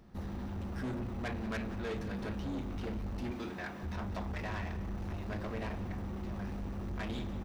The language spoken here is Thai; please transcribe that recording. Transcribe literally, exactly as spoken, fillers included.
คือมันมันเลยเถิดจนที่ทีมทีมอื่นนะทำต่อไม่ได้อะอันนี้มันก็ไม่ได้เหมือนกันใช่ไหมอันนี้